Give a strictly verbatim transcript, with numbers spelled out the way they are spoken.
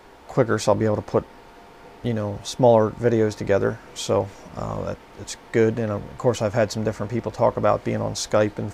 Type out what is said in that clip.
quicker, so I'll be able to put, you know, smaller videos together. So uh, that, it's good. And of course, I've had some different people talk about being on Skype and